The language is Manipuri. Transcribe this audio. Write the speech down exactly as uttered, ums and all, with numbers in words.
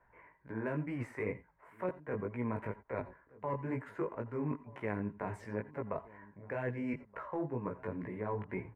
ꯂꯝꯕꯤꯁꯦ ꯐꯠꯇꯕꯒꯤ ꯃꯊꯛꯇ ꯄꯕ꯭ꯂꯤꯛꯁꯨ ꯑꯗꯨꯝ ꯒ꯭ꯌꯥꯟ ꯇꯥꯁꯤꯜꯂꯛꯇꯕ, ꯒꯥꯔꯤ ꯊꯧꯕ ꯃꯇꯝꯗ ꯌꯥꯎꯗꯦ꯫